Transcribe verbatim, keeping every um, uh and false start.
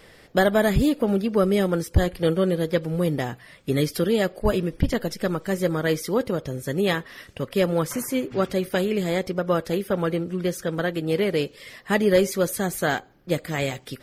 Barabara hii kwa mujibu wa meya wa manispaa ya Kinondoni Rajabu Mwenda ina historia ya kuwa imepita katika makazi ya marais wote wa Tanzania tokea muasisi wa taifa hili hayati baba wa taifa Mwalimu Julius Kambarage Nyerere hadi rais wa sasa Jakaya Kikwete.